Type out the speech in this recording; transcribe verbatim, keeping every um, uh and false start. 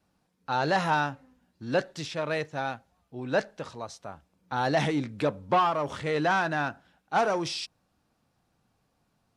آلها لتشريثة ولتخلصتا آلها الجبارة وخيلانة أروش